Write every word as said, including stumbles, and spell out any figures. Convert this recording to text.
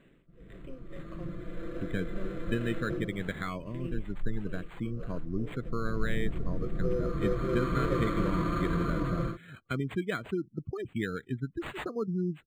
Because then they start getting into how, oh, there's this thing in the vaccine called Lucifer arrays and all this kind of stuff. It does not take long to get into that stuff. I mean, so yeah, so the point here is that this is someone who's